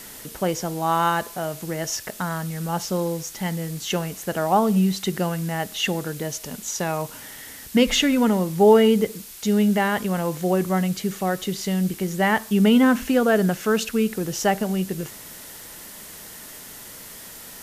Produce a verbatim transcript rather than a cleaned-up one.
place a lot of risk on your muscles, tendons, joints that are all used to going that shorter distance. So make sure you want to avoid doing that. You want to avoid running too far too soon, because that you may not feel that in the first week or the second week or the